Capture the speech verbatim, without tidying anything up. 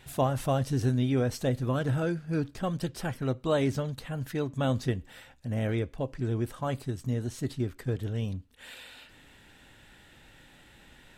Firefighters in the U S state of Idaho who had come to tackle a blaze on Canfield Mountain, an area popular with hikers near the city of Coeur d'Alene.